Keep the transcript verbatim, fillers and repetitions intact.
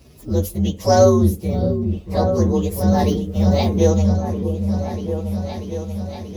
looks to be closed, and hopefully we'll get somebody in that building.